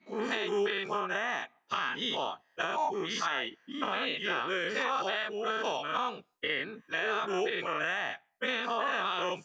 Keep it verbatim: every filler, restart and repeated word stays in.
คุณให้กูเป็นคนแรกผ่านที่ก่อนแล้วคุณวิชัยไม่เกี่ยวเลยแค่แพ้กูไปสองห้องเห็นแล้วกูเป็นคนแรกไม่เข้าใจอารมณ์